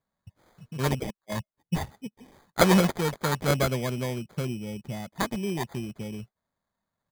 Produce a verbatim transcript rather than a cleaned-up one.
We're gonna get there. I'm your host, George Kirkland, by the one and only Cody Roadcap. Happy New Year to you, Cody.